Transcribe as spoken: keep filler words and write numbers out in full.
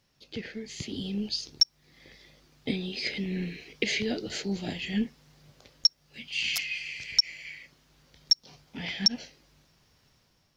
different themes, and you can, if you got the full version, which I have,